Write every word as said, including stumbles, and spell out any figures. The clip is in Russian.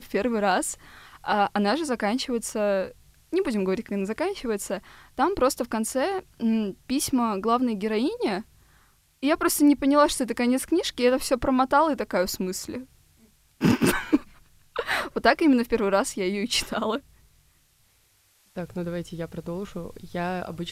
в первый раз. А она же заканчивается... Не будем говорить, как она заканчивается. Там просто в конце м, письма главной героини. И я просто не поняла, что это конец книжки, и это все промотала, и такая, в смысле? Вот так именно в первый раз я ее и читала. Так, ну давайте я продолжу. Я обычно